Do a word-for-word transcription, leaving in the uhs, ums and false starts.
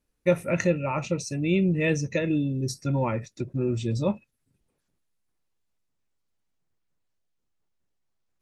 حاجة في آخر عشر سنين هي الذكاء الاصطناعي في التكنولوجيا، صح؟